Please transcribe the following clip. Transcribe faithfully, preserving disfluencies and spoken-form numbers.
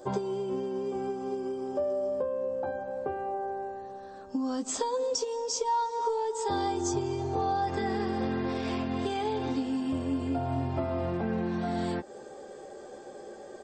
我曾经想过在寂寞的夜里。